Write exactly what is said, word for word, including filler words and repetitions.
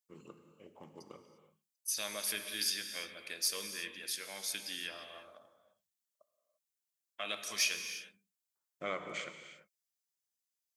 Je comprends pas. Ça m'a fait plaisir, euh, Mackenson, et bien sûr, on se dit à, à la prochaine. À la prochaine.